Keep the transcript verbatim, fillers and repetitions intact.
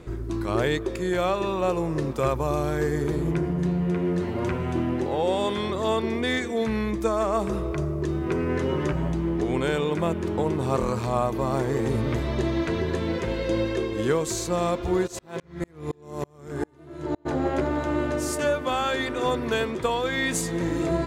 Kaikkialla lunta vain. On onni unta, unelmat on harhaa vain. Jos saapuis hän milloin, se vain onnen toisi.